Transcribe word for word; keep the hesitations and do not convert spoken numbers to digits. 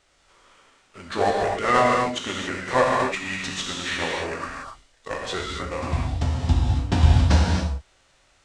and drop it down. It's going to get cut, which means it's going to show here. That's it for now.